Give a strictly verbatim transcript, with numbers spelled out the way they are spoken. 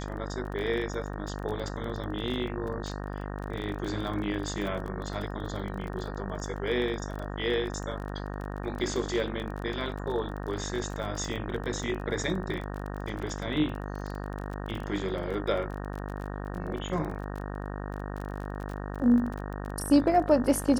son las cervezas, unas polas con los amigos, eh, pues en la universidad uno sale con los amigos a tomar cerveza, a la fiesta, como que socialmente el alcohol pues está siempre presente, siempre está ahí, y pues yo la verdad, mucho. Sí, pero pues es que yo